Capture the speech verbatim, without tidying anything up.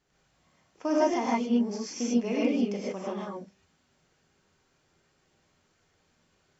Further salary moves seem very limited for now.